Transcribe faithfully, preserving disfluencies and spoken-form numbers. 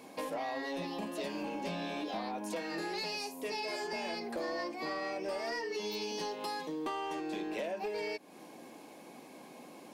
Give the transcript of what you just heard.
frolicked in the autumn mist in the land called Honolulu. Together